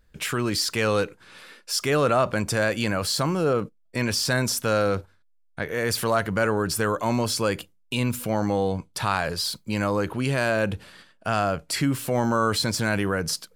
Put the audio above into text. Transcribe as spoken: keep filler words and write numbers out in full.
truly scale it, scale it up into, you know, some of the, in a sense, the, I guess for lack of better words, they were almost like informal ties. You know, like we had uh, two former Cincinnati Reds